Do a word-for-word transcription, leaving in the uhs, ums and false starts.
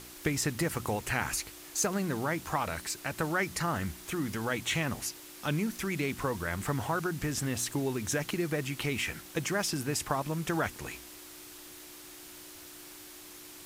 face a difficult task, selling the right products at the right time through the right channels. A new three-day program from Harvard Business School Executive Education addresses this problem directly.